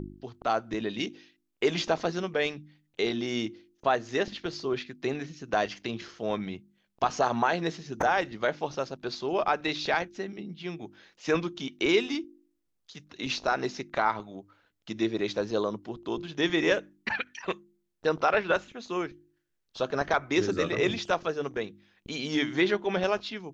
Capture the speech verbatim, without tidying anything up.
por estar dele ali, ele está fazendo bem. Ele fazer essas pessoas que têm necessidade, que têm fome, passar mais necessidade, vai forçar essa pessoa a deixar de ser mendigo. Sendo que ele, que está nesse cargo, que deveria estar zelando por todos, deveria tentar ajudar essas pessoas. Só que na cabeça Exatamente. dele, ele está fazendo bem. E, e veja como é relativo.